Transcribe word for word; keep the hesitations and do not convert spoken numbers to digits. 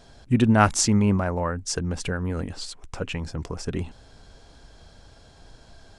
"You did not see me, my lord," said Mister Emilius with touching simplicity.